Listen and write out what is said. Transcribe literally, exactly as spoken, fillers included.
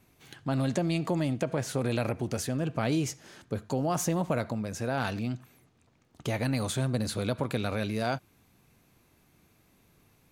Manuel también comenta pues, sobre la reputación del país. Pues, ¿cómo hacemos para convencer a alguien que haga negocios en Venezuela? Porque la realidad